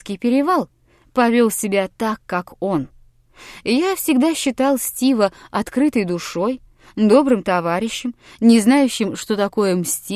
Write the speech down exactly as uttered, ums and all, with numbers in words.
Галактский перевал повел себя так, как он. Я всегда считал Стива открытой душой, добрым товарищем, не знающим, что такое мстить,